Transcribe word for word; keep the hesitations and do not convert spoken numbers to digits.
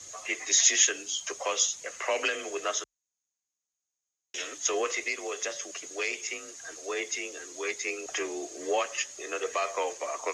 the decisions to cause a problem with national. So what he did was just to keep waiting and waiting and waiting to watch, you know, the back of uh,